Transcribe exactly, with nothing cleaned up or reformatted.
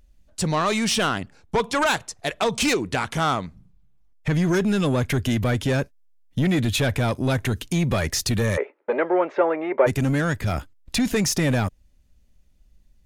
Tomorrow you shine. Book direct at L Q dot com. Have you ridden an electric e-bike yet? You need to check out Electric E-Bikes today. The number one selling e-bike in America. Two things stand out.